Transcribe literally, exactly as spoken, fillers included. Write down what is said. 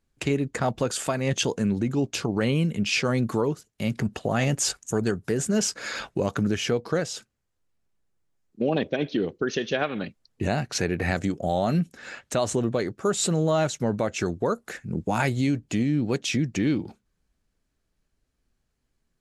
complex financial and legal terrain, ensuring growth and compliance for their business. Welcome to the show, Chris. Morning. Thank you. Appreciate you having me. Yeah, excited to have you on. Tell us a little bit about your personal lives, more about your work, and why you do what you do.